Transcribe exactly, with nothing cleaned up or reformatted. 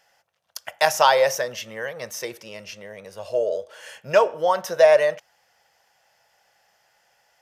S I S engineering and safety engineering as a whole. Note one to that entry.